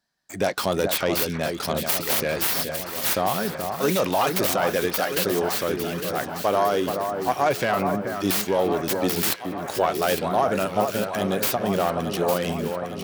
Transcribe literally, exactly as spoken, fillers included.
that kind of chasing that kind of success side. I think I'd like to say that it's actually also the impact, but I I found this role of this business quite late in life, and, and it's something that I'm enjoying